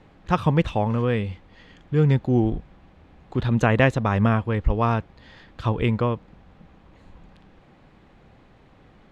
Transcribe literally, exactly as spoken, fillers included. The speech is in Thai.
ถ้าเขาไม่ท้องนะเว้ยเรื่องเนี้ยกูกูทำใจได้สบายมากเว้ยเพราะว่าเขาเองก็